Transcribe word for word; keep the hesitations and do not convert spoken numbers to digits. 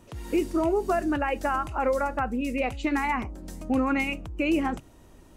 इस प्रोमो पर मलाइका अरोड़ा का भी रिएक्शन आया है। उन्होंने कई हंस